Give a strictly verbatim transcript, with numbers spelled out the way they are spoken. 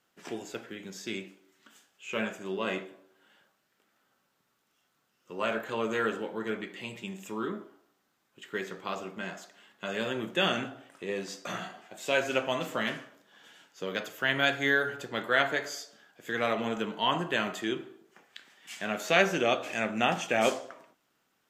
pull this up here, you can see shining through the light. The lighter color there is what we're going to be painting through, which creates our positive mask. Now the other thing we've done is I've sized it up on the frame. So I got the frame out here, I took my graphics, I figured out I wanted them on the down tube, and I've sized it up and I've notched out